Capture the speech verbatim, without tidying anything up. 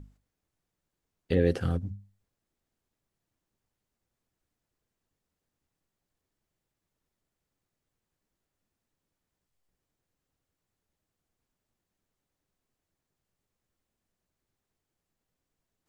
Evet abi.